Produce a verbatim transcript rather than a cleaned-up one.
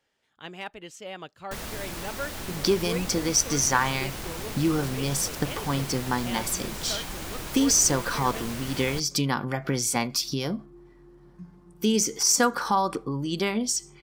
I'm happy to say I'm a card-carrying member. Give in to this desire. You have missed the point of my message. These so-called leaders do not represent you. These so-called leaders